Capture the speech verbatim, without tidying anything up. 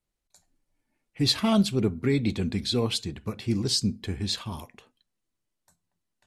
His hands were abraded and exhausted, but he listened to his heart.